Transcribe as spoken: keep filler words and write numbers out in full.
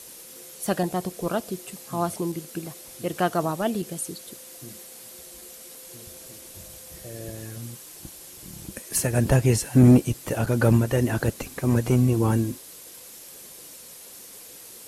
sagantaa tokko irratti jechuudha hawaasni bilbila ergaa gabaabaa liigasii jechuudha. Sagantaa keessaan itti akka gammadan akka itti gammadeen waan